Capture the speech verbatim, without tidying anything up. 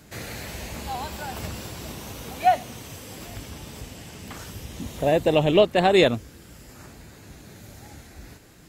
Tráete los elotes, Ariel.